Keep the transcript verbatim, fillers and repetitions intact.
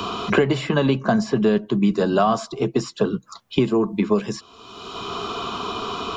traditionally considered to be the last epistle he wrote before his